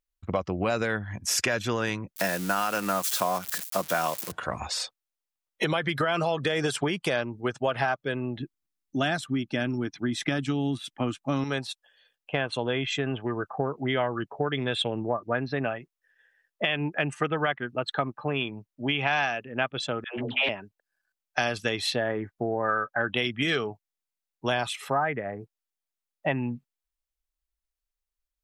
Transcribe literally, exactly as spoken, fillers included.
about the weather and scheduling, and not enough talk about lacrosse. It might be Groundhog Day this weekend with what happened last weekend with reschedules, postponements, cancellations. We record, we are recording this on what, Wednesday night. And and for the record, let's come clean. We had an episode in the can, as they say, for our debut last Friday. And